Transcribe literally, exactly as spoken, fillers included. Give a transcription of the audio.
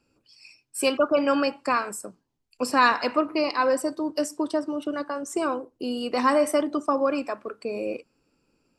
Siento que no me canso. O sea, es porque a veces tú escuchas mucho una canción y deja de ser tu favorita porque